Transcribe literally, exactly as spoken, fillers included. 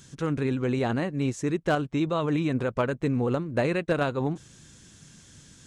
மற்றொன்றில் வெளியான நீ சிரித்தால் தீபாவளி என்ற படத்தின் மூலம் டைரக்டராகவும்